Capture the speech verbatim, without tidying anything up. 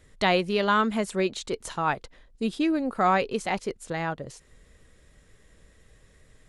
Day the alarm has reached its height. The hue and cry is at its loudest.